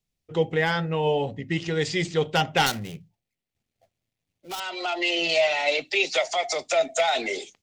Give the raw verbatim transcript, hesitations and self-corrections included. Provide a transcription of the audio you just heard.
Il compleanno di Picchio De Sisti, ottanta anni. Mamma mia, e Picchio ha fatto ottanta anni.